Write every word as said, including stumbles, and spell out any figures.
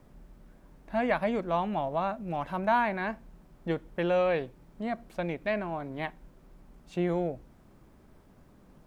ถ้าอยากให้หยุดร้องหมอว่าหมอทำได้นะหยุดไปเลยเงียบสนิทแน่นอนเงี้ยชิล